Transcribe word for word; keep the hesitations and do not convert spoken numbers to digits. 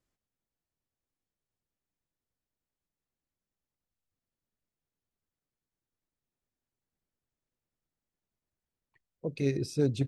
Ok, c'est du